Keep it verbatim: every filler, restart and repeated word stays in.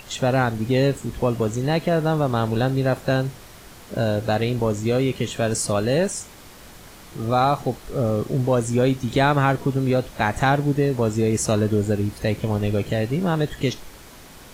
کشور همدیگه فوتبال بازی نکردن و معمولا میرفتن برای این بازی‌ها یک کشور ثالث و خب اون بازی‌های دیگه هم هر کدوم یاد قطر بوده. بازی‌های سال دو هزار و هفده که ما نگاه کردیم همه تو کشور